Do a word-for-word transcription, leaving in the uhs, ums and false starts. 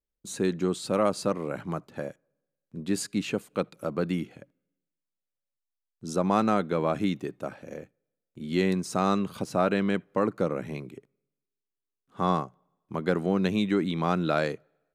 سے جو سراسر رحمت ہے، جس کی شفقت ابدی ہے۔ زمانہ گواہی دیتا ہے، یہ انسان خسارے میں پڑ کر رہیں گے۔ ہاں، مگر وہ نہیں جو ایمان لائے